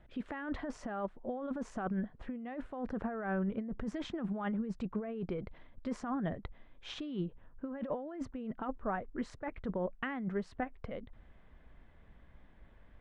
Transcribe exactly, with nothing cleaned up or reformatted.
she found herself all of a sudden, through no fault of her own, in the position of one who is degraded, dishonoured. She, who had always been upright, respectable, and respected.